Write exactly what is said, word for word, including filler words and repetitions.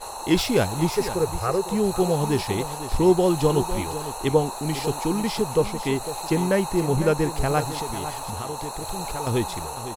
এশিয়ায়, বিশেষ করে ভারতীয় উপমহাদেশে থ্রোবল জনপ্রিয় এবং উনিশশো চল্লিশের দশকে চেন্নাইতে মহিলাদের খেলা হিসেবে ভারতে প্রথম খেলা হয়েছিল।